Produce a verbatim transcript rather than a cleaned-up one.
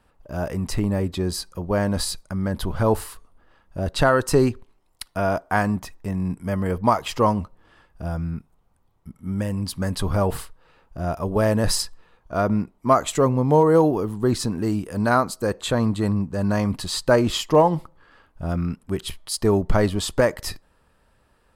uh, in teenagers awareness and mental health uh, charity, uh, and in memory of Mike Strong, um, men's mental health uh, awareness. Um, Mike Strong Memorial have recently announced they're changing their name to Stay Strong, um, which still pays respect